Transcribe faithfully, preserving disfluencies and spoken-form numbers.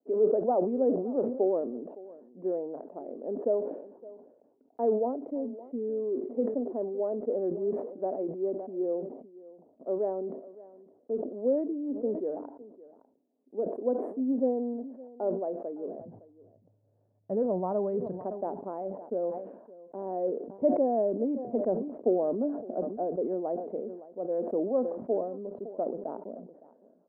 it was like, wow, we like we were formed during that time. And so I wanted to take some time, one, to introduce that idea to you around, like, where do you think you're at? What what season of life are you in? And there's a lot of ways to cut that pie. So uh, pick a maybe pick a form of, uh, that your life takes, whether it's a work form. Let's just start with that one.